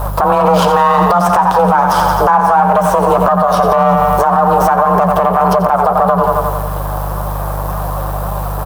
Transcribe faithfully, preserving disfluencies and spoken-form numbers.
to mieliśmy doskakiwać bardzo agresywnie po to, żeby zawodnik Zagłębia, który będzie prawdopodobnie